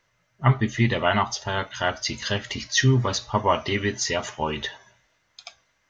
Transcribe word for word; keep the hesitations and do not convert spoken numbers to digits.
Am Buffet der Weihnachtsfeier greift sie kräftig zu, was Papa David sehr freut.